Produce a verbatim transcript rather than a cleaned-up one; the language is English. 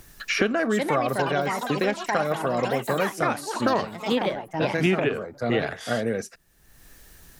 Shouldn't I read Shouldn't for I read Audible, for guys? guys? Do you think I should try out for Audible? Don't I sound stupid? No, you do. Yeah. You do. Right, yeah. I? All right, anyways.